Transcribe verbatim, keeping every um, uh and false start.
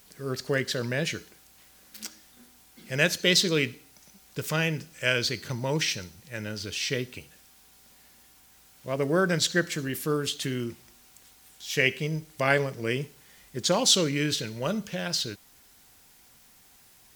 The earthquakes are measured. And that's basically defined as a commotion and as a shaking. While the word in Scripture refers to shaking violently, it's also used in one passage